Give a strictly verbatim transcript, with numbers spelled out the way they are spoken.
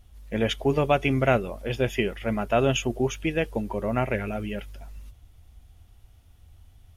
El escudo va timbrado, es decir, rematado en su cúspide con corona real abierta.